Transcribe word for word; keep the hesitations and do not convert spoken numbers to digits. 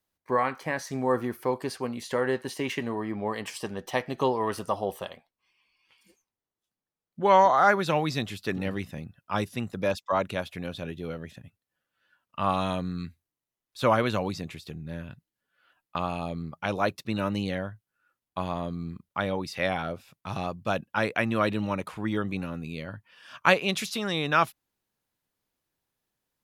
broadcasting more of your focus when you started at the station, or were you more interested in the technical, or was it the whole thing? Well, I was always interested in everything. I think the best broadcaster knows how to do everything. Um, so I was always interested in that. Um, I liked being on the air. Um, I always have, uh, but I, I knew I didn't want a career in being on the air. I, interestingly enough,